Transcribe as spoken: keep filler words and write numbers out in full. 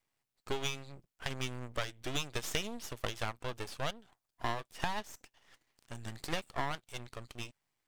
going, I mean by doing the same. So for example, this one, all task, and then click on incomplete.